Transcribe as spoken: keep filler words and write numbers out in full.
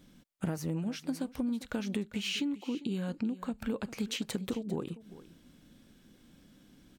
Разве можно запомнить каждую песчинку и одну каплю отличить от другой?